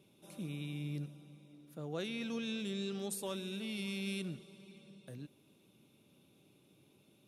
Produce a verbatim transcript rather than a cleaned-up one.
فويل للمصلين.